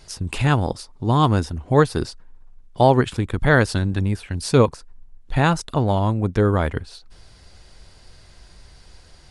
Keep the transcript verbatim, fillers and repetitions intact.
some camels, llamas, and horses, all richly caparisoned in eastern silks, passed along with their riders.